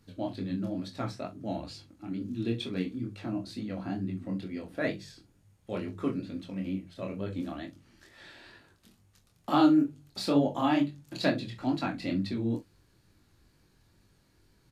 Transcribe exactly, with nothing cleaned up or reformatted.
What an enormous task that was. I mean, literally, you cannot see your hand in front of your face. Or you couldn't until he started working on it. And so I attempted to contact him to